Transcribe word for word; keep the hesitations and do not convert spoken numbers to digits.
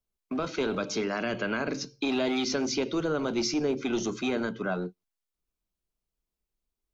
Va fer el batxillerat en arts i la llicenciatura de medicina i filosofia natural.